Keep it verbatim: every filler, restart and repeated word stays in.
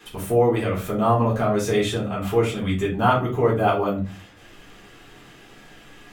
before. We had a phenomenal conversation. Unfortunately, we did not record that one.